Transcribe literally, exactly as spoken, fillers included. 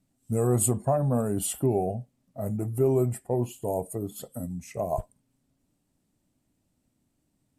There is a primary school and a village post office and shop.